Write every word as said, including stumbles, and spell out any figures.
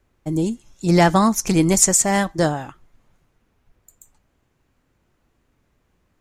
Année, il avance qu'il est nécessaire de